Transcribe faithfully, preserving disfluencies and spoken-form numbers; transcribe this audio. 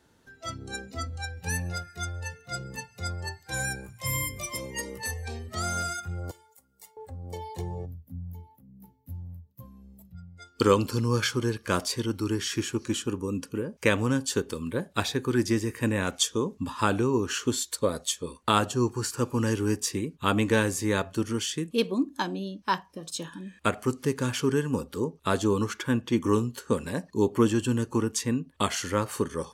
রংধনু আসরের কাছের ও দূরের শিশু কিশোর বন্ধুরা, কেমন আছো তোমরা? আশা করি যে যেখানে আছো ভালো ও সুস্থ আছো। আজও উপস্থাপনায় রয়েছি আমি গাজী আব্দুর রশিদ এবং আমি আক্তার জাহান। আর প্রত্যেক আসরের মতো আজও অনুষ্ঠানটি গ্রন্থনা ও প্রযোজনা করেছেন আশরাফুর রহমান।